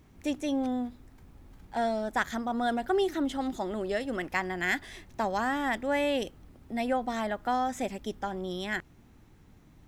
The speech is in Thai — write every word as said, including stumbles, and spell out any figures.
จริงๆเอ่อจากคำประเมินมันก็มีคำชมของหนูเยอะอยู่เหมือนกันนะนะแต่ว่าด้วยนโยบายแล้วก็เศรษฐกิจตอนนี้อ่ะ